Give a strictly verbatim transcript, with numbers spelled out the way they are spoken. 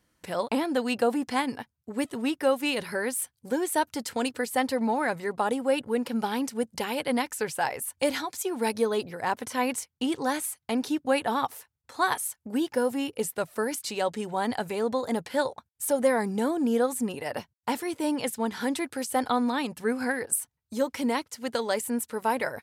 pill and the Wegovy pen. With Wegovy at Hers, lose up to twenty percent or more of your body weight when combined with diet and exercise. It helps you regulate your appetite, eat less, and keep weight off. Plus, Wegovy is the first G L P one available in a pill, so there are no needles needed. Everything is one hundred percent online through Hers. You'll connect with a licensed provider